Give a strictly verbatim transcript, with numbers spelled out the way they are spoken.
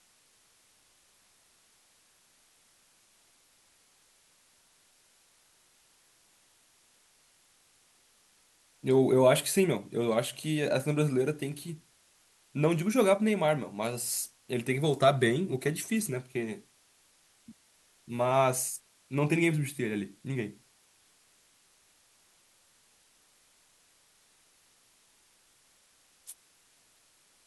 Eu, eu acho que sim, meu. Eu acho que a seleção brasileira tem que. Não digo jogar pro Neymar, meu, mas ele tem que voltar bem, o que é difícil, né? Porque. Mas não tem ninguém pra substituir ele ali. Ninguém.